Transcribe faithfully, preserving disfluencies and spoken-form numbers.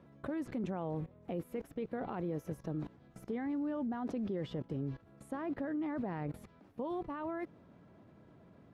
cruise control, a six-speaker audio system, steering wheel mounted gear shifting, side curtain airbags, full power